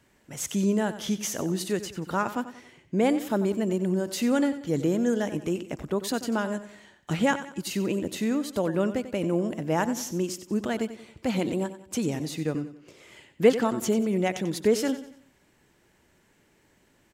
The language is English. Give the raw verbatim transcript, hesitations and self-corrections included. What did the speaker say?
maskiner, kiks og udstyr til biografer, men fra midten af nitten tyverne bliver lægemidler en del af produktsortimentet, og her i tyve enogtyve står Lundbeck bag nogle af verdens mest udbredte behandlinger til hjernesygdomme. Velkommen til Millionærklubben Special.